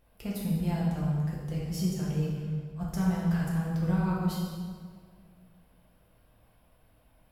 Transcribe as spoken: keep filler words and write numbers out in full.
그렇게 준비하던 그때 그 시절이 어쩌면 가장 돌아가고 싶